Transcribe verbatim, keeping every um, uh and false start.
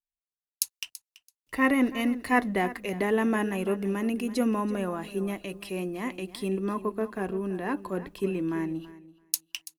Karen en kar dak e dala mar Nairobi ma nigi joma omewo ahinya e Kenya, e kind moko kaka Runda kod Kilimani.